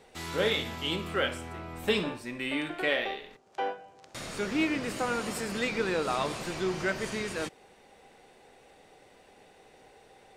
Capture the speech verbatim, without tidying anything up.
Strange, interesting things in the U K. So here in this town, this is legally allowed to do graffitis and